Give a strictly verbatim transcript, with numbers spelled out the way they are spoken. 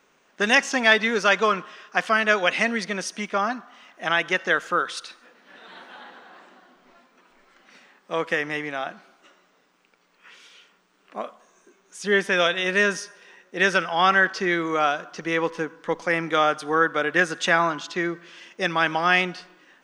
The next thing I do is I go and I find out what Henry's going to speak on, and I get there first. Okay, maybe not. Well, seriously though, it is it is an honor to uh, to be able to proclaim God's word, but it is a challenge too in my mind